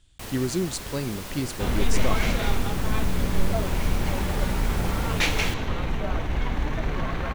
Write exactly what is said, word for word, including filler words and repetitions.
He resumes playing the piece where he had stopped.